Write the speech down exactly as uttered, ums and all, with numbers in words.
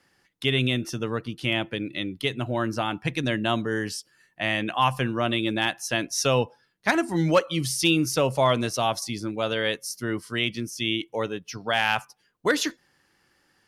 getting into the rookie camp and, and getting the horns on, picking their numbers, and off and running in that sense. So kind of from what you've seen so far in this offseason, whether it's through free agency or the draft, where's your